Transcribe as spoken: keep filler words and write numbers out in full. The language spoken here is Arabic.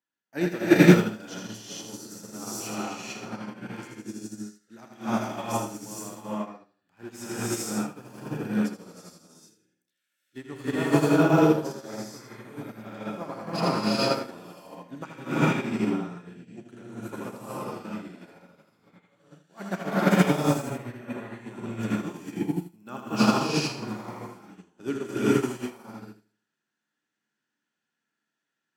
أيضا